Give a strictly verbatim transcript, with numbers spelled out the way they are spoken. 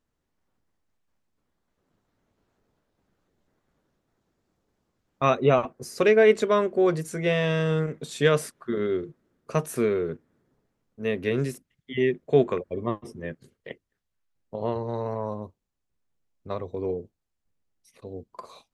あ、いや、それが一番こう実現しやすく、かつ、ね、現実的効果がありますね。ああ、なるほど。そうか。